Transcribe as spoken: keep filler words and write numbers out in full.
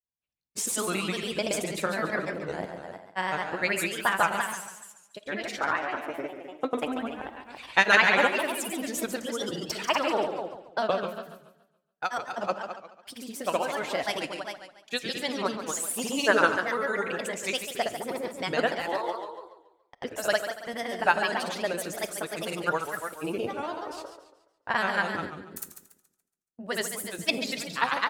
Slowly begins to turn uh, raise class. Turn to try something like that. And I, I don't think it's specifically the title of a piece of scholarship. Like, like, like just even like seeing them on the word in a space that isn't medical. It's like, like the, the, the foundation that was just like something worth thinking about. Um, was finished. I,